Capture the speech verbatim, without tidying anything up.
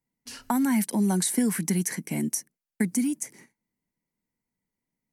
Anna heeft onlangs veel verdriet gekend. Verdriet